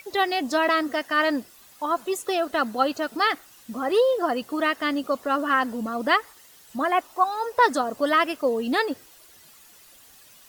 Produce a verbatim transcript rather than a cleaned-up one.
Internet जडानका कारण अफिसको एउटा बैठकमा घरिघरि कुराकानीको प्रवाह घुमाउँदा मलाई कम त झर्को लागेको होइन नि।